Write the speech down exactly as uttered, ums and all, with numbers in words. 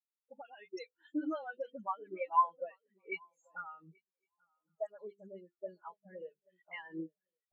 What I do. It's not like it doesn't bother me at all, but it's um, definitely something that's been an alternative. And